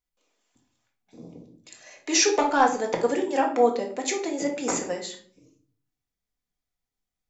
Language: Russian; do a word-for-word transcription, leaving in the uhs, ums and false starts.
Пишу, показывает, а говорю, не работает. Почему ты не записываешь?